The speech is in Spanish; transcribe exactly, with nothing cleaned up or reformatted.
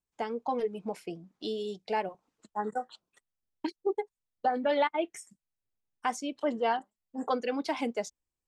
están con el mismo fin. Y claro, dando, dando likes, así pues ya encontré mucha gente así.